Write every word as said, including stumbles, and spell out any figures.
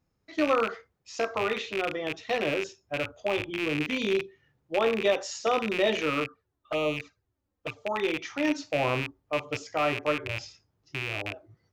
particular separation of antennas at a point U and V, one gets some measure of the Fourier transform of the sky brightness T L M.